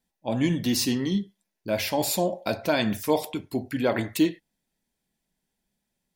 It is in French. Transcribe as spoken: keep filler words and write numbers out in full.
En une décennie, la chanson atteint une forte popularité.